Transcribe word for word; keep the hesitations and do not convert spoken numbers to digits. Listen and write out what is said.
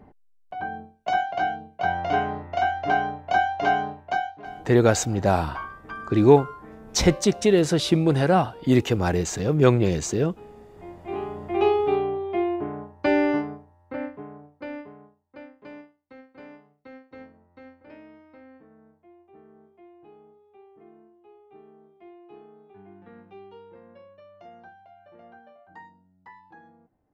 데려갔습니다. 그리고 채찍질해서 신문해라 이렇게 말했어요. 명령했어요.